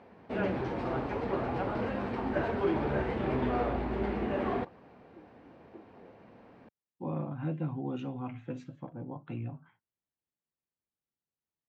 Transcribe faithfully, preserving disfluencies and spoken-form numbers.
وهذا هو جوهر الفلسفة الرواقية.